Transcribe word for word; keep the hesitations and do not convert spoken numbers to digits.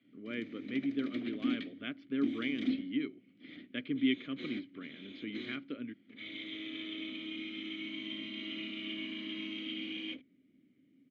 way, but maybe they're unreliable. That's their brand to you. That can be a company's brand, and so you have to under.